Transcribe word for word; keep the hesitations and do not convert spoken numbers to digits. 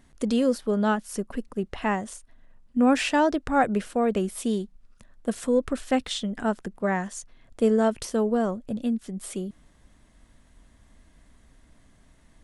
The dews will not so quickly pass, nor shall depart before they see the full perfection of the grass they loved so well in infancy.